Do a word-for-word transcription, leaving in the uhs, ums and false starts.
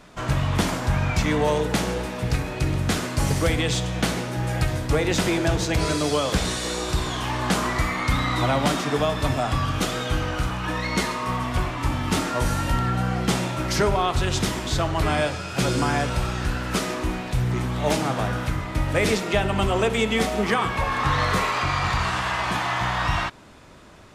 She was the greatest, greatest female singer in the world. And I want you to welcome her. A true artist, someone I have admired all my life. Ladies and gentlemen, Olivia Newton-John.